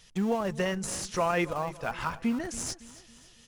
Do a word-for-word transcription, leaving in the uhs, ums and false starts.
Do I then strive after happiness?